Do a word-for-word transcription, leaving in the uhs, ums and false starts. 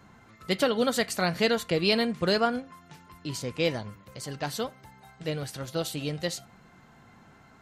De hecho, algunos extranjeros que vienen, prueban y se quedan. Es el caso de nuestros dos siguientes